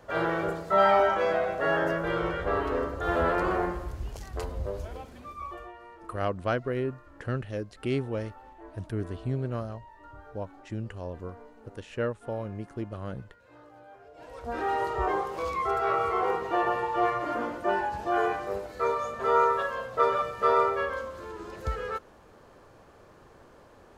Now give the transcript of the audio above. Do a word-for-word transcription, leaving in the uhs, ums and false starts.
The crowd vibrated, turned heads, gave way, and through the human aisle walked June Tolliver, with the sheriff following meekly behind.